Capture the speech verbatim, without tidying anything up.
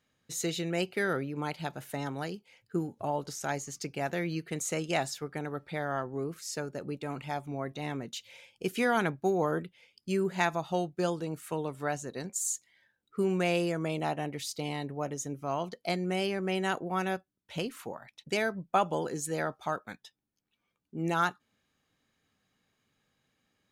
decision maker, or you might have a family who all decides this together. You can say, yes, we're going to repair our roof so that we don't have more damage. If you're on a board, you have a whole building full of residents who may or may not understand what is involved and may or may not want to pay for it. Their bubble is their apartment, not